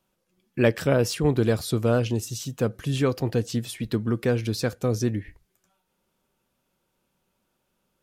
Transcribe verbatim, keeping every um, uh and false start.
La création de l'aire sauvage nécessita plusieurs tentatives suite au blocage de certains élus.